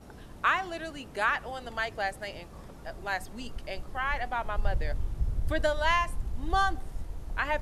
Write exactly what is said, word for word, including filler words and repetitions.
I literally got on the mic last night and uh, last week and cried about my mother for the last month. I have